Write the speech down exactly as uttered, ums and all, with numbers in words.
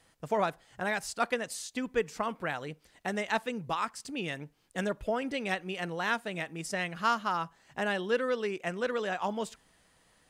the four five, and I got stuck in that stupid Trump rally, and they effing boxed me in, and they're pointing at me and laughing at me, saying, ha ha, and I literally, and literally, I almost